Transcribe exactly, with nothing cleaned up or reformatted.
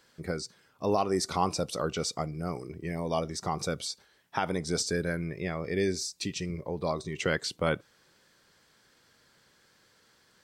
because a lot of these concepts are just unknown. You know, a lot of these concepts haven't existed, and, you know, it is teaching old dogs new tricks, but